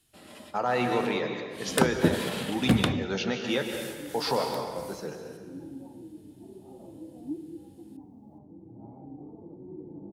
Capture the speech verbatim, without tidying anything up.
Arai gorriak, estebeteak, burinak edo esnekiak osoak batez ere.